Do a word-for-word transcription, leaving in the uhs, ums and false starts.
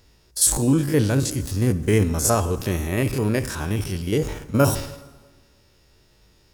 school کے lunch اتنے بے مزہ ہوتے ہیں کہ انہیں کھانے کے لیے میں